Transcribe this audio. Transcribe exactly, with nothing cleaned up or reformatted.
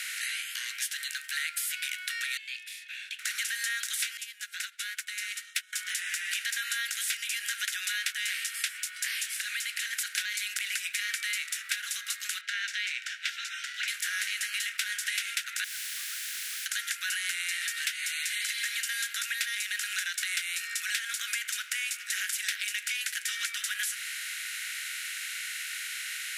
Gusto niyo ng flex? Sige, ito pa yung next. Tignan niyo na lang kung sino yung nakaabante. Kita naman kung sino yung nakadiyamante. Kami nagkalat sa kalyeng piling higante. Pero kapag umatake, mapapakuyantahin ng elepante. Kapatan niyo pa rin. Tignan niyo na lang kami layo na nang marating. Mula nung kami dumating, lahat sila ay naging katawa-tawa na sa